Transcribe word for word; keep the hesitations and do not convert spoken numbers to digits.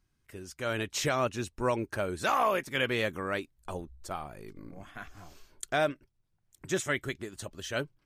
Because going to Chargers Broncos. Oh, it's going to be a great old time. Wow. Um, just very quickly at the top of the show,